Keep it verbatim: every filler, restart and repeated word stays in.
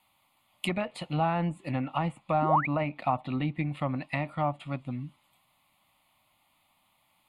Gibbet lands in an ice-bound lake after leaping from an aircraft with them.